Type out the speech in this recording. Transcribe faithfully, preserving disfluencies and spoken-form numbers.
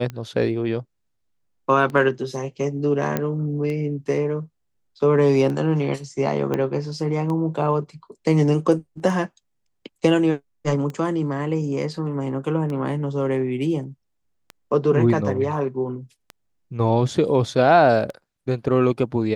no sé, digo yo. Joder, pero tú sabes que durar un mes entero sobreviviendo en la universidad, yo creo que eso sería como caótico, teniendo en cuenta ajá, que en la universidad hay muchos animales y eso, me imagino que los animales no sobrevivirían. O tú Uy, no. rescatarías alguno. No, sé, o sea, dentro de lo que pudiera.